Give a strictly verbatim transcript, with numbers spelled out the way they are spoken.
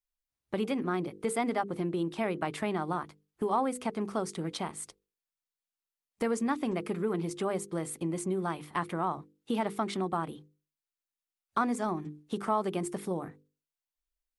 But he didn't mind it. This ended up with him being carried by Trina a lot, who always kept him close to her chest. There was nothing that could ruin his joyous bliss in this new life. After all, he had a functional body. On his own, he crawled against the floor.